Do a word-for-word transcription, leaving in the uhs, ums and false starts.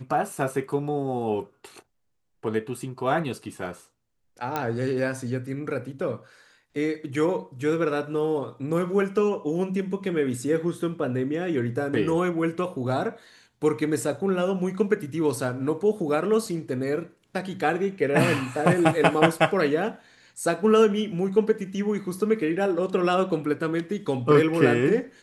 Pass hace como, ponle tú cinco años quizás. Ah, ya, ya, ya, sí, ya tiene un ratito. Eh, yo, yo de verdad no, no he vuelto, hubo un tiempo que me vicié justo en pandemia y ahorita Sí. no he vuelto a jugar porque me saca un lado muy competitivo, o sea, no puedo jugarlo sin tener taquicardia y querer aventar el, el mouse por allá. Saca un lado de mí muy competitivo y justo me quería ir al otro lado completamente y compré el Ok. volante